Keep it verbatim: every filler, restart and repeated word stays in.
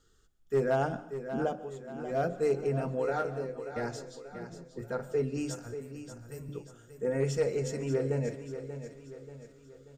te da, te da la posibilidad de enamorarte de lo que haces, de estar feliz, feliz, atento, tener ese, ese nivel de energía.